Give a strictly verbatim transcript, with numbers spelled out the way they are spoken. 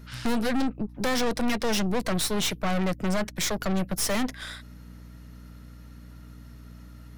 Ну, даже вот у меня тоже был там случай пару лет назад, пришел ко мне пациент,